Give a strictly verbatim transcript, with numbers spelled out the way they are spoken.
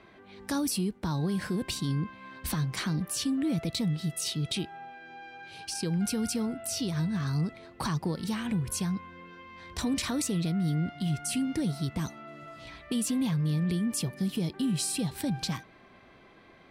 高举保卫和平、反抗侵略的正义旗帜，雄赳赳气昂昂跨过鸭绿江，同朝鲜人民与军队一道，历经两年零九个月浴血奋战。